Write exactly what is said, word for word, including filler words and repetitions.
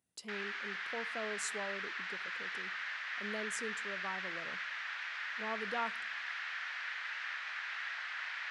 tamed, and the poor fellow swallowed it with difficulty, and then seemed to revive a little. While the doctor